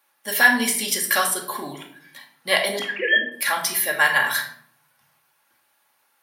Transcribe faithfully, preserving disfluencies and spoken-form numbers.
The family seat is Castle Coole, near Enniskillen, County Fermanagh.